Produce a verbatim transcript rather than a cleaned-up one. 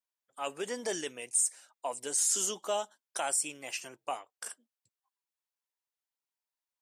are within the limits of the Suzuka-Kasi National Park.